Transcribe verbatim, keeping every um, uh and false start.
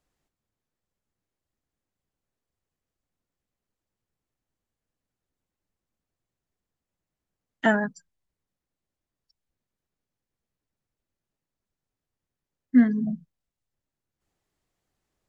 Evet. Hmm.